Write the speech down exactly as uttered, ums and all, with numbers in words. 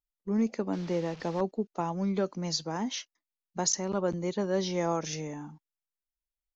L'única bandera que va ocupar un lloc més baix va ser la bandera de Geòrgia.